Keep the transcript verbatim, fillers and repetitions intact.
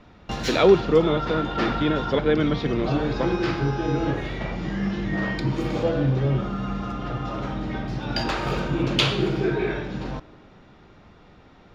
في الاول في روما مثلا فيورنتينا صلاح دايما ماشي بالنص صح؟